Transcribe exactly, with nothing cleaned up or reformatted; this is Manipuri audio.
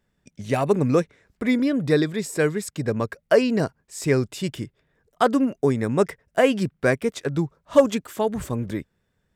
ꯌꯥꯕ ꯉꯝꯂꯣꯏ! ꯄ꯭ꯔꯤꯃꯤꯌꯝ ꯗꯦꯂꯤꯚꯔꯤ ꯁꯔꯚꯤꯁꯀꯤꯗꯃꯛ ꯑꯩꯅ ꯁꯦꯜ ꯊꯤꯈꯤ, ꯑꯗꯨꯝ ꯑꯣꯏꯅꯃꯛ ꯑꯩꯒꯤ ꯄꯦꯀꯦꯖ ꯑꯗꯨ ꯍꯧꯖꯤꯛ ꯐꯥꯎꯕ ꯐꯪꯗ꯭ꯔꯤ!